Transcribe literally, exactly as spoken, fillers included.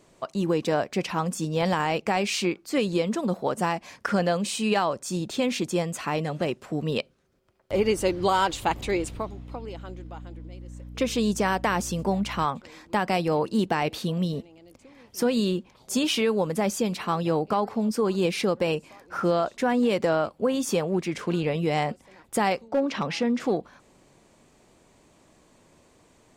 意味着这场几年来该市最严重的火灾可能需要几天时间才能被扑灭。It is a large factory. It's probably one hundred by one hundred meters. 这是一家大型工厂，大概有一百平米。所以，即使我们在现场有高空作业设备和专业的危险物质处理人员，在工厂深处